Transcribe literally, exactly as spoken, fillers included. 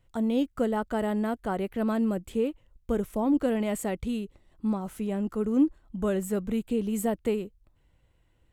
अनेक कलाकारांना कार्यक्रमांमध्ये परफॉर्म करण्यासाठी माफियांकडून बळजबरी केली जाते.